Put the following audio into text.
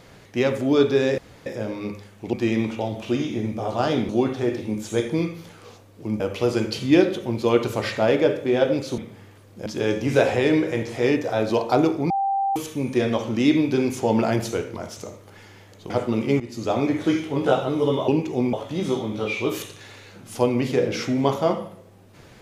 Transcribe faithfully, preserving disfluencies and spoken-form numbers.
Der wurde ähm, den Grand Prix in Bahrain wohltätigen Zwecken und, äh, präsentiert und sollte versteigert werden. Zu, äh, dieser Helm enthält also alle Unterschriften der noch lebenden Formel eins Weltmeister. So hat man irgendwie zusammengekriegt, unter anderem rund um auch diese Unterschrift von Michael Schumacher.